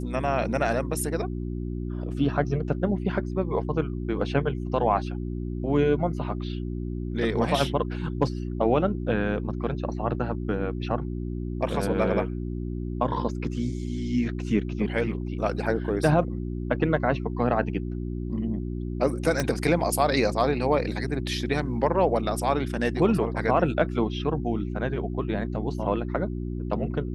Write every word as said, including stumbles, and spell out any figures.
ان انا ان انا انام بس كده. في حجز ان انت تنام، وفي حجز بقى بيبقى فاضل، بيبقى شامل فطار وعشاء. وما انصحكش ليه المطاعم وحش؟ بر... بص، اولا آه ما تقارنش اسعار دهب ب- بشرم. ارخص ولا آه اغلى؟ ارخص كتير كتير طب كتير كتير حلو، كتير. لا دي حاجه كويسه. دهب اكنك عايش في القاهره عادي جدا. مم. أز- استنى، انت بتتكلم اسعار ايه؟ اسعار اللي هو الحاجات اللي بتشتريها من بره، ولا اسعار الفنادق واسعار كله الحاجات اسعار دي؟ الاكل والشرب والفنادق وكله. يعني انت بص اه. هقول لك حاجه، انت مم. ممكن